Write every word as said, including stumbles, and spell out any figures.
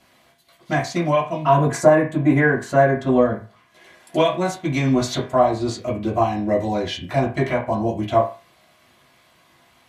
Maxime, welcome. I'm excited to be here, excited to learn. Well, let's begin with surprises of divine revelation. Kind of pick up on what we talked